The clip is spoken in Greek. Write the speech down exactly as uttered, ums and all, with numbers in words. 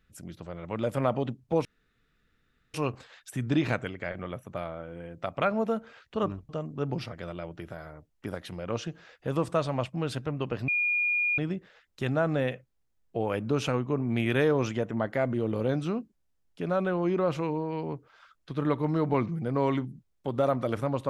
στο Final Four. Δηλαδή θέλω να πω ότι πόσο στην τρίχα τελικά είναι όλα αυτά τα, τα πράγματα. Τώρα mm. όταν δεν μπορούσα να καταλάβω τι θα, τι θα ξημερώσει. Εδώ φτάσαμε, ας πούμε, σε πέμπτο παιχνίδι και να είναι ο εντός εισαγωγικών μοιραίος για τη Μακάμπι ο Λορέντζο και να είναι ο ήρωας ο, το τρελοκομείο Baldwin. Ενώ όλοι ποντάραμε τα λεφτά μας στο